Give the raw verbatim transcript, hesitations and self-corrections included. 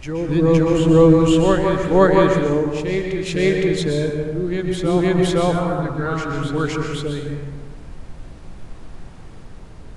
Job rose, rose, forehead, forehead, shaved his, shaved his head, threw himself, himself on the ground and worshipped, saying,